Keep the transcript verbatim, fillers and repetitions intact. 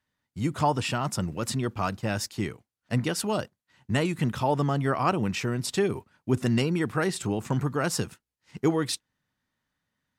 You call the shots on what's in your podcast queue. And guess what? Now you can call them on your auto insurance too with the Name Your Price tool from Progressive. It works.